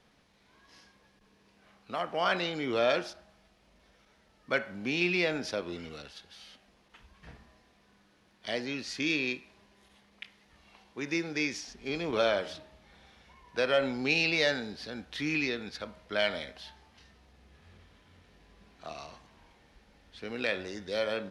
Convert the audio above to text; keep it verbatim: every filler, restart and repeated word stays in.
Not one universe, but millions of universes. As you see, within this universe, there are millions and trillions of planets. Uh, similarly, there are